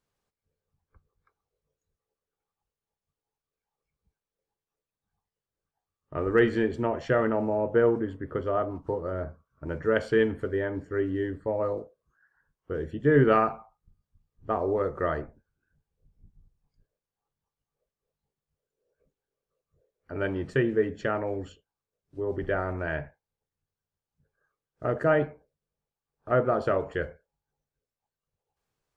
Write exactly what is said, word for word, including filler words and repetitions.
Now the reason it's not showing on my build is because I haven't put a, an address in for the M three U file. But if you do that, that'll work great. And then your T V channels will be down there. Okay, I hope that's helped you.